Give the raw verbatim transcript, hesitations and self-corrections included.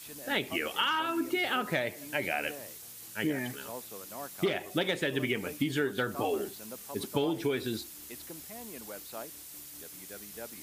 Thank you. Oh, yeah, okay. I got it. I got yeah. you now. Yeah, like I said to begin with, these are they're bold. It's bold choices. Its companion website, w w w